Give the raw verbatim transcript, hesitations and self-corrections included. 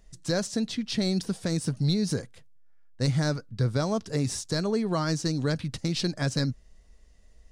destined to change the face of music. They have developed a steadily rising reputation as ambitious